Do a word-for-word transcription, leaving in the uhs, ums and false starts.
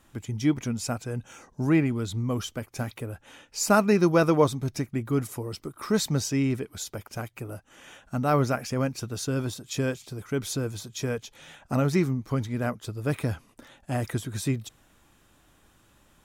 between Jupiter and Saturn really was most spectacular. Sadly, the weather wasn't particularly good for us, but Christmas Eve it was spectacular. And I was actually, I went to the service at church, to the crib service at church, and I was even pointing it out to the vicar, because uh, we could see